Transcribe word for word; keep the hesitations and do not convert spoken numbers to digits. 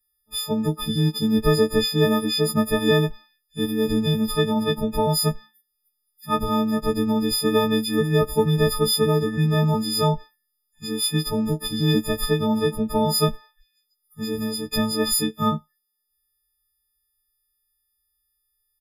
Sans bouclier qui n'est pas attaché à la richesse matérielle, il lui a donné une très grande récompense. Abraham n'a pas demandé cela, mais Dieu lui a promis d'être cela de lui-même en disant « Je suis ton bouclier et ta très grande récompense ». Genèse quinze verset un.